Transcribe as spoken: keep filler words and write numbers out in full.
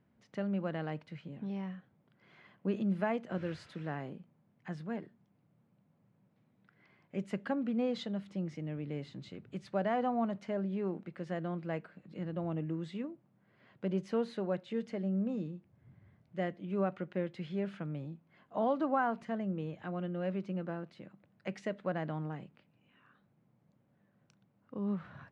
to tell me what I like to hear. Yeah. We invite others to lie as well. It's a combination of things in a relationship. It's what I don't want to tell you because I don't like, I don't want to lose you, but it's also what you're telling me that you are prepared to hear from me, all the while telling me I want to know everything about you, except what I don't like. Yeah. Oh,